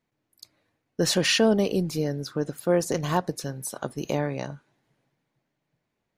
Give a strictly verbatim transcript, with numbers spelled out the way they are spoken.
The Shoshone Indians were the first inhabitants of the area.